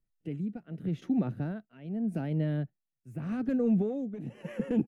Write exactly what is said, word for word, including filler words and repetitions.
der liebe André Schumacher einen seiner sagenumwogenen